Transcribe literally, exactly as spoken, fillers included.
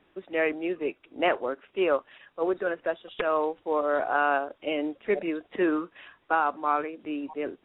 Revolutionary Music Network still. But we're doing a special show for uh, in tribute to Bob Marley, the, the